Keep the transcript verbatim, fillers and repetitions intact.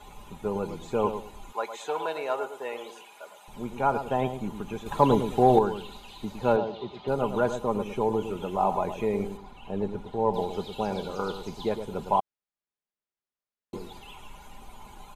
ability. So, like so many other things, we got to thank you for just coming forward, because it's going to rest on the shoulders of the Lao Baixing and the deplorables of planet Earth to get to the bottom.